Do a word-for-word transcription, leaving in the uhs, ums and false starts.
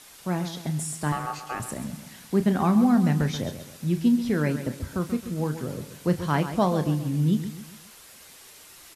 fresh and stylish dressing. With an Armoire membership, you can curate the perfect wardrobe with high-quality, unique